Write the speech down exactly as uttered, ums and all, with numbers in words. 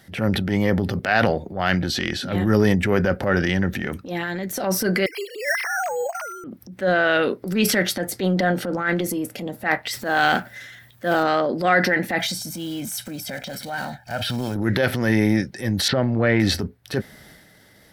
in terms of being able to battle Lyme disease. Yeah. I really enjoyed that part of the interview. Yeah, and it's also good. The research that's being done for Lyme disease can affect the the larger infectious disease research as well. Absolutely. We're definitely, in some ways, the tip